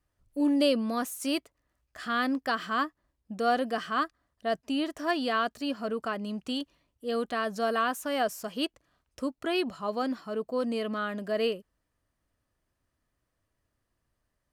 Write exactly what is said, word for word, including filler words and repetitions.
उनले मस्जिद, खानकाह, दरगाह र तीर्थयात्रीहरूका निम्ति एउटा जलाशयसहित थुप्रै भवनहरूको निर्माण गरे।